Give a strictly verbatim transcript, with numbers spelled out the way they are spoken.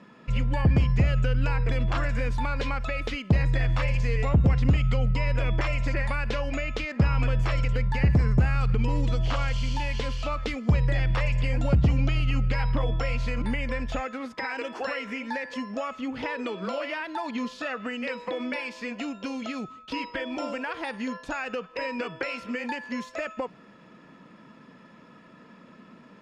You want me dead or locked in prison? Smile in my face, see that's that face it. Fuck watching me go get a paycheck. If I don't make it, I'ma take it. The gas is loud, the moves are quiet. You niggas fucking with that bacon. What you mean you got probation? Me and them charges was kinda crazy. Let you off, you had no lawyer. I know you sharing information. You do you, keep it moving. I'll have you tied up in the basement if you step up.